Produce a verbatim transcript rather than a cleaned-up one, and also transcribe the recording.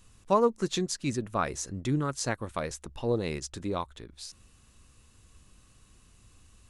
Follow Kleczynski's advice and do not sacrifice the Polonaise to the octaves.